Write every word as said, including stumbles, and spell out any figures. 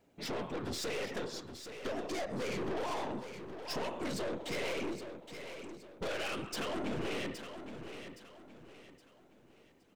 Trump or DeSantis, don't get me wrong, Trump is okay, but I'm telling you, man,